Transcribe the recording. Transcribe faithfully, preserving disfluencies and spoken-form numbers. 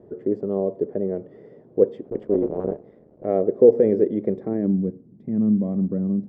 chartreuse and olive, depending on which which way you want it. Uh, the cool thing is that you can tie them with tan on bottom, brown on